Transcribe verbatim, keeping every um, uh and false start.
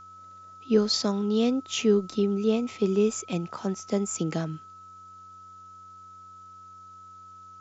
Yeo Song Nian, Chew Ghim Lian Phyllis and Constance Singam.